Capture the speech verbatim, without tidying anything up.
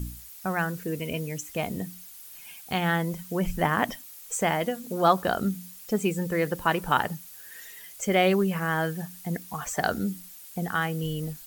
around food and in your skin. And with that said, welcome to season three of the Potty Pod. Today we have an awesome, and I mean